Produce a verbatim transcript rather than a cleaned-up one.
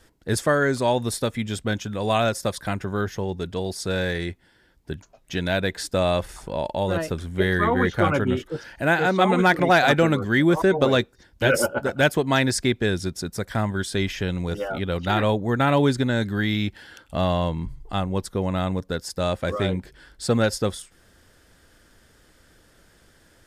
as far as all the stuff you just mentioned, a lot of that stuff's controversial. The Dulce, the genetic stuff, all, all right. that stuff's very, very controversial. Be, and I, I'm, I'm not gonna lie, I don't agree with it, but like that's that's what Mind Escape is. It's it's a conversation with yeah. you know not sure. we're not always gonna agree um, on what's going on with that stuff. I right. think some of that stuff's